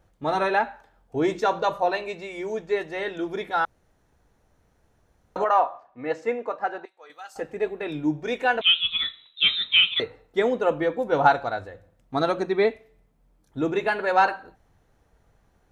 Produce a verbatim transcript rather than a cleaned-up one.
मन रहा which of the following is used as a lubricant बड़ मेसिन कथा जदि कहबा सेतिरे गुटे लुब्रिकेंट केउ द्रव्य को व्यवहार करा जाए मन रखिथिबे लुब्रिकेंट व्यवहार